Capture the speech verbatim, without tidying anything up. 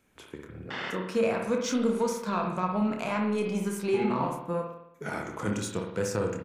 Okay, er wird schon gewusst haben, warum er mir dieses Leben aufbürgt. Ja, du könntest doch besser